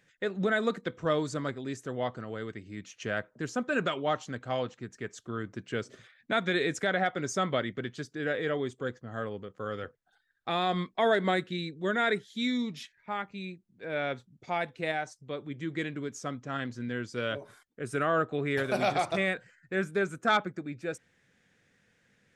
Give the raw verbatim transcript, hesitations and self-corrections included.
it, when I look at the pros, I'm like, at least they're walking away with a huge check. There's something about watching the college kids get screwed that just, not that it's got to happen to somebody, but it just, it, it always breaks my heart a little bit further. Um, all right, Mikey, we're not a huge hockey uh, podcast, but we do get into it sometimes. And there's a, oh. there's an article here that we just can't, there's, there's a topic that we just